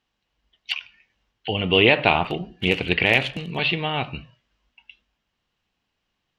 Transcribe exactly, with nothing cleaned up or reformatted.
Oan 'e biljarttafel mjittere de krêften mei syn maaten.